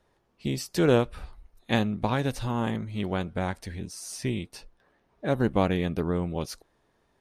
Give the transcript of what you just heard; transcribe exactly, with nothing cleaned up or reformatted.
He stood up, and by the time he went back to his seat, everybody in the room was